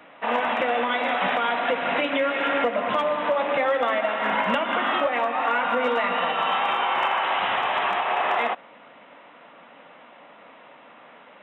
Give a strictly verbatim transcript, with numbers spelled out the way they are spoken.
North Carolina, a five six senior from Apollo, North Carolina, number twelve, Aubrey Lapham.